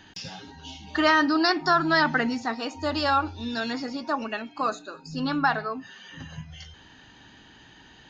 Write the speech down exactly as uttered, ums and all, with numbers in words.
Creando un entorno de aprendizaje exterior no necesita un gran costo, sin embargo,